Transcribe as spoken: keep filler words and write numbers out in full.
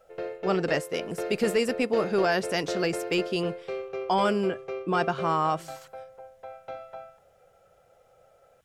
one of the best things, because these are people who are essentially speaking on my behalf.